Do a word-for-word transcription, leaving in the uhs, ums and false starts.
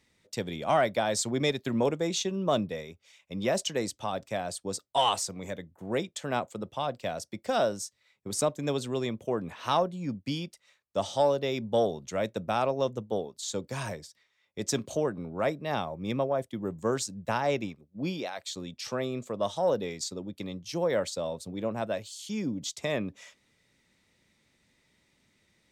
activity. All right, guys, so we made it through Motivation Monday, and yesterday's podcast was awesome. We had a great turnout for the podcast because it was something that was really important. How do you beat the holiday bulge, right? The battle of the bulge. So, guys, it's important. Right now, me and my wife do reverse dieting. We actually train for the holidays so that we can enjoy ourselves and we don't have that huge ten